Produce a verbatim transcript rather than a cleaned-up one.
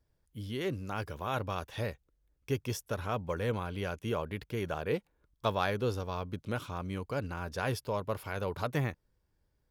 یہ ناگوار بات ہے کہ کس طرح بڑے مالیاتی آڈٹ کے ادارے قواعد و ضوابط میں خامیوں کا ناجائز طور پر فائدہ اٹھاتے ہیں۔